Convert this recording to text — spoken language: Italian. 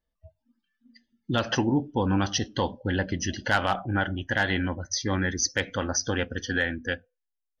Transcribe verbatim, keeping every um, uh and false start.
L'altro gruppo non accettò quella che giudicava un'arbitraria innovazione rispetto alla storia precedente.